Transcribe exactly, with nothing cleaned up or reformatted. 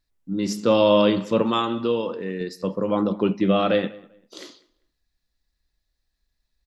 Mi sto informando e sto provando a coltivare